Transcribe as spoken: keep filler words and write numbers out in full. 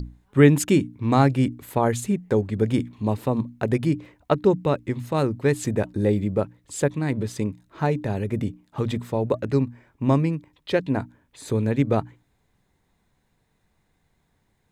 ꯄ꯭ꯔꯤꯟꯁꯀꯤ ꯃꯥꯒꯤ ꯐꯥꯔꯁꯤ ꯇꯧꯒꯤꯕꯒꯤ ꯃꯐꯝ ꯑꯗꯒꯤ ꯑꯇꯣꯞꯄ ꯏꯝꯐꯥꯜ ꯋꯦꯁꯠꯁꯤꯗ ꯂꯩꯔꯤꯕ ꯁꯛꯅꯥꯏꯕꯁꯤꯡ ꯍꯥꯏꯇꯥꯔꯒꯗꯤ ꯍꯧꯖꯤꯛ ꯐꯥꯎꯕ ꯑꯗꯨꯝ ꯃꯃꯤꯡ ꯆꯠꯅ ꯁꯣꯟꯅꯔꯤꯕ